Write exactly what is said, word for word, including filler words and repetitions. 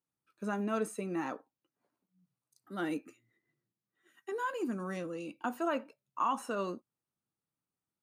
Because I'm noticing that, like, and not even really. I feel like also